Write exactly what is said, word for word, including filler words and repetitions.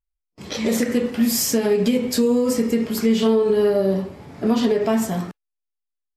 C'était plus euh, ghetto, c'était plus les gens... Euh... Moi, j'aimais pas ça.